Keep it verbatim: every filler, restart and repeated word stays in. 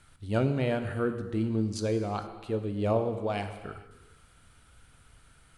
The young man heard the demon Zadok give a yell of laughter.